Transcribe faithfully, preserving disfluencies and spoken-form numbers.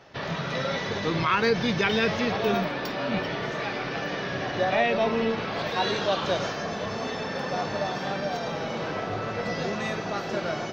तो मारे तुई जाल्याছিস তো এই বাবু খালি বাচ্চারা তারপর আমার বোনের বাচ্চারা